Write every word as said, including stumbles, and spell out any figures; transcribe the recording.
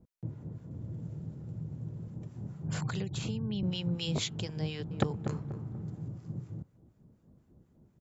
включи мимимишки на ютуб